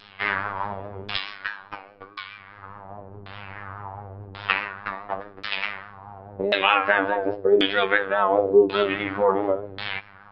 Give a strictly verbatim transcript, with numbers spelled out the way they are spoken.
Yeah, a lot of times I can spray the drill bit down with a little W D forty.